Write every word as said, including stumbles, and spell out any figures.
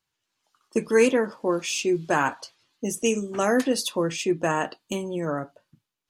The greater horseshoe bat is the largest horseshoe bat in Europe.